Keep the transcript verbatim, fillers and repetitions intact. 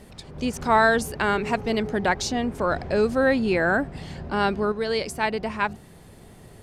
These cars um, have been in production for over a year. Um, we're really excited to have